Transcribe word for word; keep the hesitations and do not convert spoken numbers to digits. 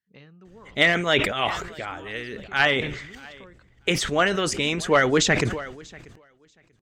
and the world. And I'm like, oh god, it, I. It's one of those games where I wish I could.